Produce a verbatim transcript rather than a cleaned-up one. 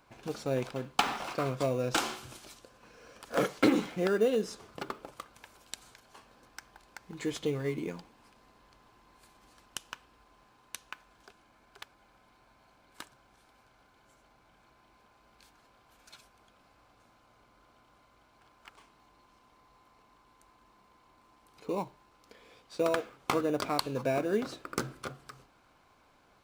looks like we're done with all this. Here it is. Interesting radio. Cool. So we're going to pop in the batteries.